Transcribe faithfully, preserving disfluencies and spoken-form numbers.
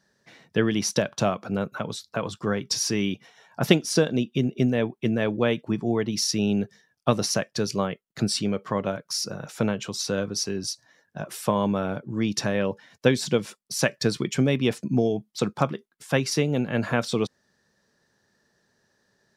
they really stepped up, and that, that was that was great to see. I think certainly in, in their in their wake, we've already seen other sectors like consumer products, uh, financial services, uh, pharma, retail, those sort of sectors which are maybe a more sort of public facing and, and have sort of